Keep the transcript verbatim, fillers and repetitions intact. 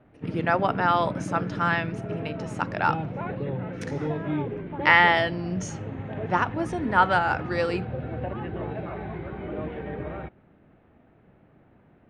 you know what, Mel, sometimes you need to suck it up. And that was another really